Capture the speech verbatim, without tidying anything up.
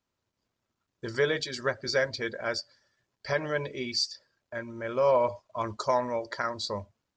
The village is represented as Penrhyn East and Mylor on Cornwall Council.